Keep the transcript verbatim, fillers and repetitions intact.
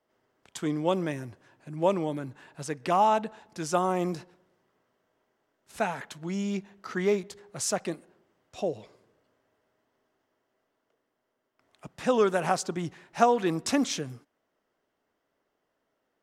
between one man and one woman as a God-designed fact, we create a second pole. A pillar that has to be held in tension.